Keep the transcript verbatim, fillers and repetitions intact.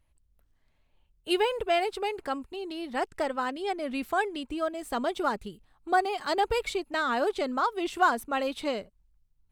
Event management કંપનીની રદ કરવાની અને રિફંડ નીતિઓને સમજવાથી મને અનપેક્ષિતના આયોજનમાં વિશ્વાસ મળે છે.